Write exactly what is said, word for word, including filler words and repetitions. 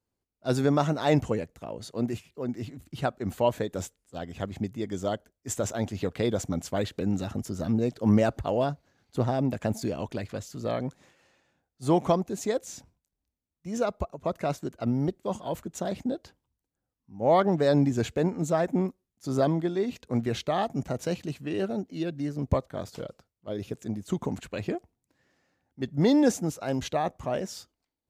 Also wir machen ein Projekt draus und ich und ich, ich habe im Vorfeld, das sage ich, habe ich mit dir gesagt, ist das eigentlich okay, dass man zwei Spendensachen zusammenlegt, um mehr Power zu haben? Da kannst du ja auch gleich was zu sagen. So kommt es jetzt. Dieser Podcast wird am Mittwoch aufgezeichnet. Morgen werden diese Spendenseiten zusammengelegt und wir starten tatsächlich, während ihr diesen Podcast hört, weil ich jetzt in die Zukunft spreche, mit mindestens einem Startpreis